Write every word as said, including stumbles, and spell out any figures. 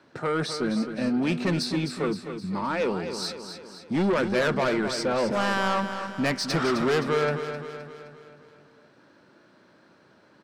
person, and we can see for miles. You are there by yourself, wow. next to the river.